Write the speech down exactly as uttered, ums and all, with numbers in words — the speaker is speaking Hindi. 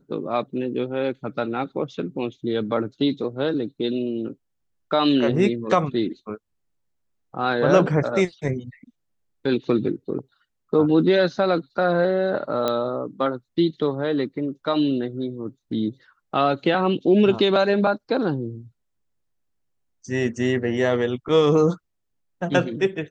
तो आपने जो है खतरनाक क्वेश्चन पूछ लिया। बढ़ती तो है लेकिन कम कभी नहीं कम होती। नहीं हो, हाँ यार, मतलब अ, घटती नहीं है। बिल्कुल बिल्कुल। तो हाँ। मुझे ऐसा लगता है अ, बढ़ती तो है लेकिन कम नहीं होती। अ, क्या हम उम्र हाँ। के बारे में बात कर रहे हैं? जी जी भैया बिल्कुल। अरे